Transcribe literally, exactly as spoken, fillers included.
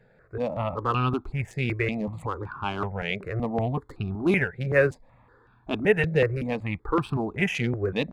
uh, about another P C being of a slightly higher rank in the role of team leader. He has admitted that he has a personal issue with it,